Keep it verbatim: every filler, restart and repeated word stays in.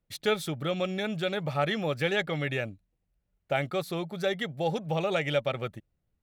Mister Subramanian ଜଣେ ଭାରି ମଜାଳିଆ କମେଡିଆନ୍ । ତାଙ୍କ ଶୋ'କୁ ଯାଇକି ବହୁତ ଭଲ ଲାଗିଲା, ପାର୍ବତୀ ।